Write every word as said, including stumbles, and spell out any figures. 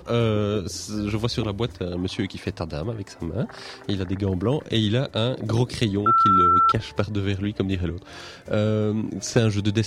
Euh, je vois sur la boîte un monsieur qui fait tadam avec sa main. Il a des gants blancs et il a un gros crayon qu'il cache par devers lui, comme dirait l'autre. Euh, c'est un jeu de dessin.